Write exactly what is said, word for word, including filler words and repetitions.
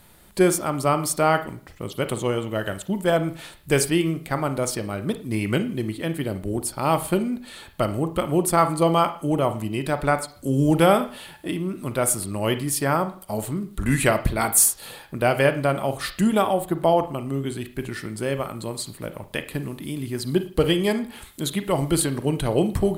es am Samstag und das Wetter soll ja sogar ganz gut werden. Deswegen kann man das ja mal mitnehmen, nämlich entweder im Bootshafen, beim Bootshafen Sommer oder auf dem Vineta-Platz oder eben, und das ist neu dieses Jahr, auf dem Blücherplatz. Und da werden dann auch Stühle aufgebaut. Man möge sich bitte schön selber ansonsten vielleicht auch Decken und ähnliches mitbringen. Es gibt auch ein bisschen rundherum Programm.